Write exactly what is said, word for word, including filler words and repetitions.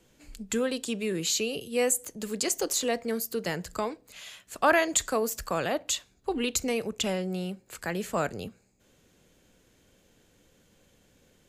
Julie Kibiushi jest dwudziestotrzyletnią studentką w Orange Coast College, publicznej uczelni w Kalifornii.